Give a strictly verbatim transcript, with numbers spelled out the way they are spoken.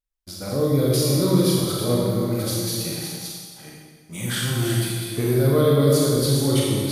С дороги откинулись вахтовые в частности. «Не шумите!» — передавали бойцы по цепочке.